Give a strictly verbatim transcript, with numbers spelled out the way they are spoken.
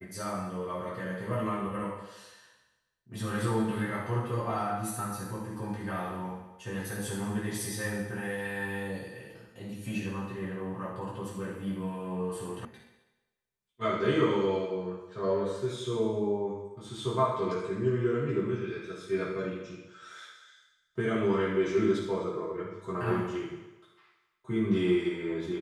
analizzando, Laura chiaramente parlando, però mi sono reso conto che il rapporto a distanza è un po' più complicato, cioè nel senso di non vedersi sempre è difficile mantenere un rapporto super vivo solo tra. Guarda, io ho lo stesso, lo stesso fatto perché il mio migliore amico invece si è trasferito a Parigi per amore, invece lui è sposa proprio con a Ah, Parigino. Quindi sì,